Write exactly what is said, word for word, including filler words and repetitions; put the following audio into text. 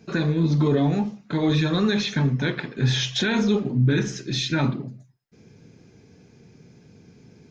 temu z górą, koło Zielonych Świątek, sczezł bez śladu.